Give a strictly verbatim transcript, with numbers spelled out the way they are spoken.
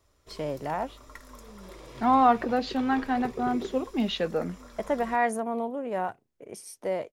şeyler. Aa, arkadaşlarından kaynaklanan bir sorun mu yaşadın? E tabii her zaman olur ya, işte